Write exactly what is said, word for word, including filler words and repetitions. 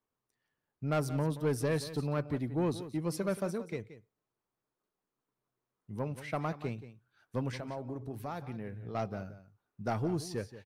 nas mãos do exército não é perigoso? E você vai fazer o quê? Vamos chamar quem? Vamos chamar o grupo Wagner, lá da, da Rússia,